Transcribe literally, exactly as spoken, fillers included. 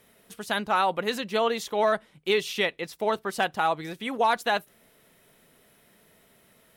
percentile, but his agility score is shit. It's fourth percentile because if you watch that